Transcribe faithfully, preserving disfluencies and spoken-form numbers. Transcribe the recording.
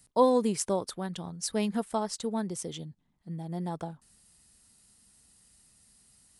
All these thoughts went on, swaying her first to one decision, and then another.